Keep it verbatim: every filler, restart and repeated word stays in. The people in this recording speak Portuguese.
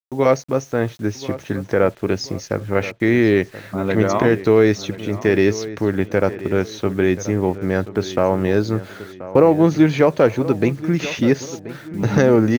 Eu gosto bastante desse tipo de literatura, assim, sabe? Eu acho que ah, me despertou esse tipo de interesse por literatura sobre desenvolvimento pessoal mesmo. Foram alguns livros de autoajuda bem clichês. Eu li